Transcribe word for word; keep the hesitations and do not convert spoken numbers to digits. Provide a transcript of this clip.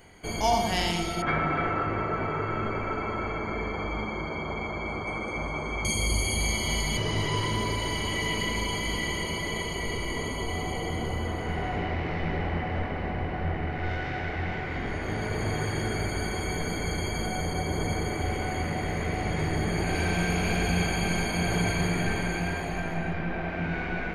Oheň.